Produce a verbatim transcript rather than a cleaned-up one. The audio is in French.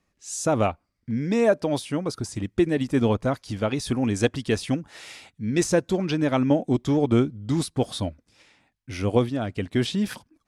ça va. Mais attention, parce que c'est les pénalités de retard qui varient selon les applications, mais ça tourne généralement autour de douze pour cent. Je reviens à quelques chiffres.